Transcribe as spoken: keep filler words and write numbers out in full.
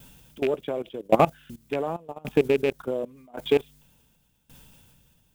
orice altceva. De la an la an se vede că acest